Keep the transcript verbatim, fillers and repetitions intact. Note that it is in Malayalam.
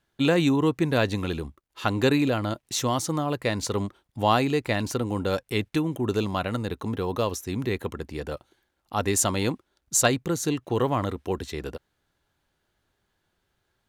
എല്ലാ യൂറോപ്യൻ രാജ്യങ്ങളിലും ഹംഗറിയിലാണ് ശ്വാസനാള ക്യാൻസറും വായിലെ ക്യാൻസറും കൊണ്ട് ഏറ്റവും കൂടുതൽ മരണനിരക്കും രോഗാവസ്ഥയും രേഖപ്പെടുത്തിയത്, അതേസമയം സൈപ്രസിൽ കുറവാണ് റിപ്പോർട്ട് ചെയ്തത്.